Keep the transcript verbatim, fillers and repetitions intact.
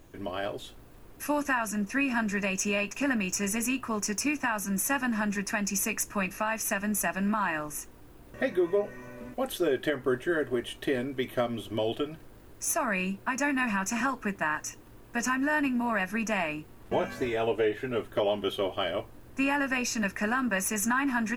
In miles? four thousand three hundred eighty-eight kilometers is equal to two thousand seven hundred twenty-six point five seven seven miles. Hey Google, what's the temperature at which tin becomes molten? Sorry, I don't know how to help with that. But I'm learning more every day. What's the elevation of Columbus, Ohio? The elevation of Columbus is nine hundred